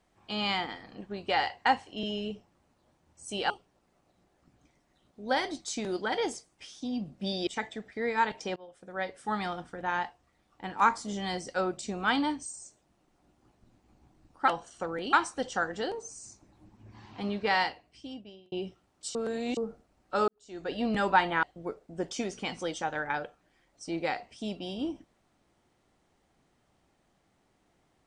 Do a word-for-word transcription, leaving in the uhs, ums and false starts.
and we get F E C L. Lead two, lead is P B. Check your periodic table for the right formula for that. And oxygen is O two minus. L three. Cross the charges, and you get P B two O two, but you know by now the twos cancel each other out. So you get P B